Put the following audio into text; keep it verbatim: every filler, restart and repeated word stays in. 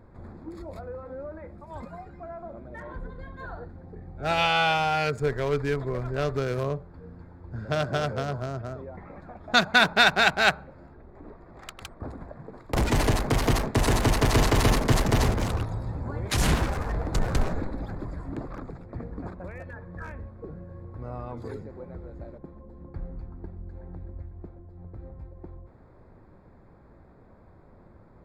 Dale, dale, dale. Vamos, vamos, parado. ¡Estamos subiendo! Ah, se acabó el tiempo. Ya no te dejó. No, hombre.